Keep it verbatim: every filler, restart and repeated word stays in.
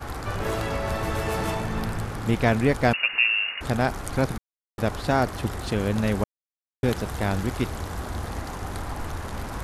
มีการเรียกการคณะรัฐมนตรีระดับชาติฉุกเฉินในวันเพื่อจัดการวิกฤต